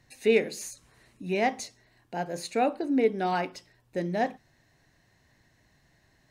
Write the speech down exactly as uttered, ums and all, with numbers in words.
fierce. Yet, by the stroke of midnight, the nut